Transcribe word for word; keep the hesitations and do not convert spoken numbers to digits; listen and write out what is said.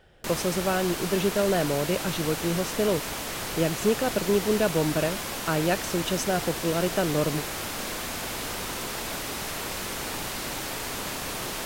Prosazování udržitelné módy a životního stylu. Jak vznikla první bunda bomber a jak současná popularita normu